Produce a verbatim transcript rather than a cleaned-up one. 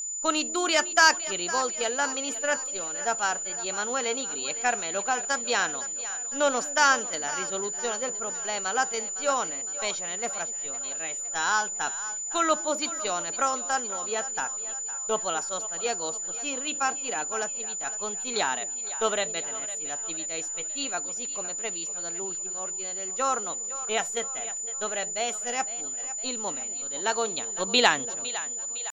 con i duri attacchi rivolti all'amministrazione da parte di Emanuele Nigri e Carmelo Caltabiano. Nonostante la risoluzione del problema, la tensione, specie nelle frazioni, resta alta, con l'opposizione pronta a nuovi attacchi. Dopo la sosta di agosto si ripartirà con l'attività consiliare. Dovrebbe tenersi l'attività ispettiva, così come previsto dall'ultimo ordine del giorno, e a settembre dovrebbe essere appunto il momento dell'agognato bilancio.